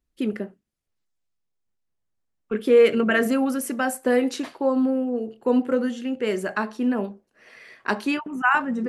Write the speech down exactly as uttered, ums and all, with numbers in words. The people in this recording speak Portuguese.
Química. Porque no Brasil usa-se bastante como, como produto de limpeza. Aqui não. Aqui eu usava de